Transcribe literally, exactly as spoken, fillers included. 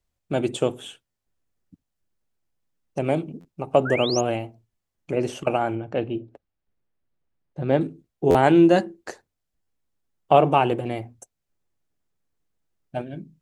ما بتشوفش. تمام، لا قدر الله يعني، بعيد الشر عنك اكيد. تمام، وعندك اربع لبنات. تمام.